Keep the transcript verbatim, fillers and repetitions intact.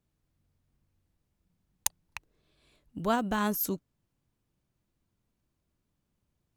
Buah bansuk